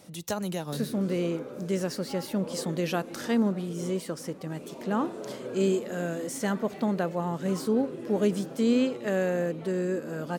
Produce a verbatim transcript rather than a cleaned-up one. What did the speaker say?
du Tarn-et-Garonne. Ce sont des, des associations qui sont déjà très mobilisées sur ces thématiques-là. Et euh, c'est important d'avoir un réseau pour éviter euh, de euh, rater